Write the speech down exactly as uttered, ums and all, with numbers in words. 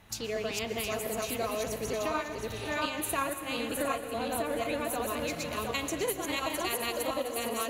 cheater brand, and I asked them two dollars for the jar and sour cream because I love sour cream so much. And to this, I also add a little bit of